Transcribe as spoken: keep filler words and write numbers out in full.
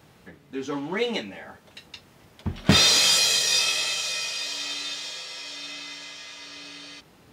There's a ring in there.